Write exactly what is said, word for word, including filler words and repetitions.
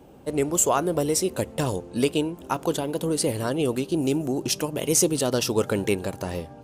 नींबू स्वाद में भले से खट्टा हो, लेकिन आपको जानकर थोड़ी सी हैरानी होगी कि नींबू स्ट्रॉबेरी से भी ज़्यादा शुगर कंटेन करता है।